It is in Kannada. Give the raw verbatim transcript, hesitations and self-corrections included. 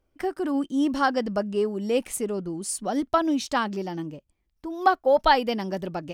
ಲೇಖಕ್ರು ಈ ಭಾಗದ್ ಬಗ್ಗೆ ಉಲ್ಲೇಖಿಸಿರೋದು ಸ್ವಲ್ಪನೂ ಇಷ್ಟ ಆಗ್ಲಿಲ್ಲ ನಂಗೆ. ತುಂಬಾ ಕೋಪ ಇದೆ ನಂಗದ್ರ್ ಬಗ್ಗೆ.